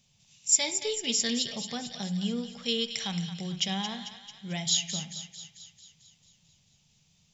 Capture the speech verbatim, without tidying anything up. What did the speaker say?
Sandy recently opened a new Kueh Kemboja restaurant.